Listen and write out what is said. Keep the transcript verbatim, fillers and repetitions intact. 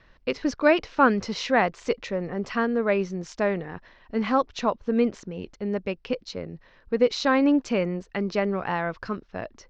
It was great fun to shred citron and tan the raisins stoner and help chop the mincemeat in the big kitchen, with its shining tins and general air of comfort.